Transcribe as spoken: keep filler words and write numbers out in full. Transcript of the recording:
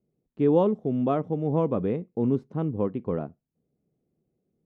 কেৱল সোমবাৰসমূহৰ বাবে অনুষ্ঠান ভৰ্তি কৰা